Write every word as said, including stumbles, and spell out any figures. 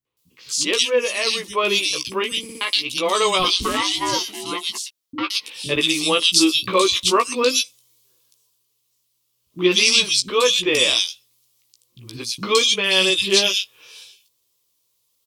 Get rid of everybody and bring back Edgardo Alvarez. And if he wants to coach Brooklyn, because he was good there. He was a good manager.